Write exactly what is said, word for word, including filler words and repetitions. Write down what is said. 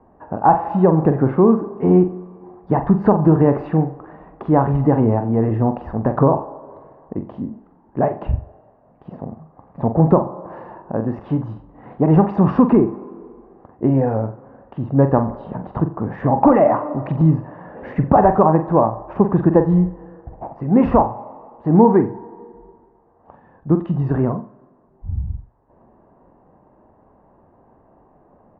euh, affirme quelque chose et il y a toutes sortes de réactions qui arrivent derrière. Il y a les gens qui sont d'accord et qui like, qui sont, qui sont contents euh, de ce qui est dit. Il y a les gens qui sont choqués et euh, qui se mettent un petit, un petit truc que je suis en colère ou qui disent je suis pas d'accord avec toi, je trouve que ce que tu as dit c'est méchant, c'est mauvais. D'autres qui disent rien.